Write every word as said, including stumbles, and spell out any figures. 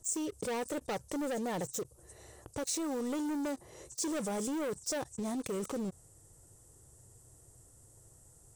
Taxi രാത്രി പത്തിന് തന്നെ അടച്ചു. പക്ഷെ ഉള്ളിൽ നിന്ന് ചില വലിയ ഒച്ച ഞാൻ കേൾക്കുന്നു.